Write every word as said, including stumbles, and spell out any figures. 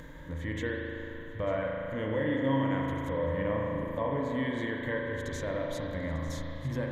in the future. But I mean, where are you going after Thor? You know, always use your characters to set up something else. Exactly.